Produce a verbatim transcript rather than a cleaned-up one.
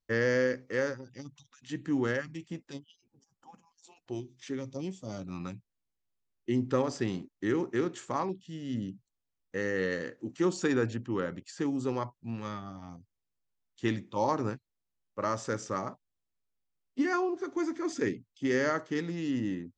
É, é, é tudo Deep Web que tem de tudo mais um pouco, que chega até o inferno, né? Então, assim, eu, eu te falo que é, o que eu sei da Deep Web, que você usa uma, uma aquele Tor, né, para acessar, e é a única coisa que eu sei, que é aquele.